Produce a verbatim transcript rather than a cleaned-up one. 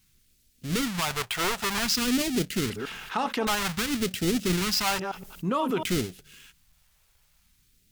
live by the truth unless I know the truth? How can I obey the truth unless I know the truth?